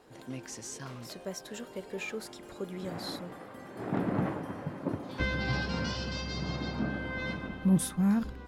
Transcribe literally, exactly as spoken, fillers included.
Il se passe toujours quelque chose qui produit un son. Bonsoir,